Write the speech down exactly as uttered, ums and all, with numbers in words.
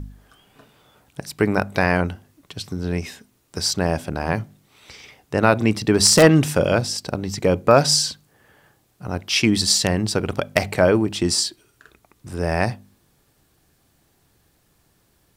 Let's bring that down just underneath the snare for now. Then I'd need to do a send first. I'd need to go bus, and I'd choose a send. So I'm going to put echo, which is there.